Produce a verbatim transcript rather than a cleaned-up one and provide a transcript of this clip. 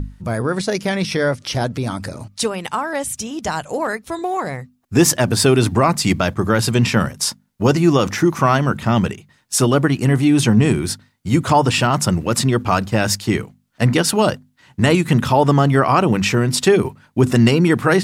by Riverside County Sheriff Chad Bianco. Join R S D dot org for more. This episode is brought to you by Progressive Insurance. Whether you love true crime or comedy, celebrity interviews or news, you call the shots on what's in your podcast queue. And guess what? Now you can call them on your auto insurance too with the Name Your Price